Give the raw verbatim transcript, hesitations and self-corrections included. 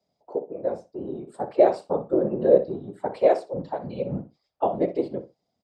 gucken, dass die Verkehrsverbünde, die Verkehrsunternehmen auch wirklich eine